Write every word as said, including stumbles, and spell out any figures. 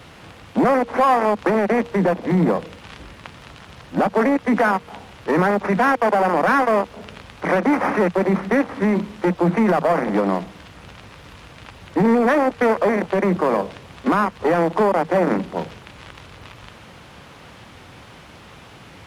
Non sono benedetti da Dio. La politica, emancipata dalla morale, tradisce quegli stessi che così la vogliono. Imminente è il pericolo, ma è ancora tempo.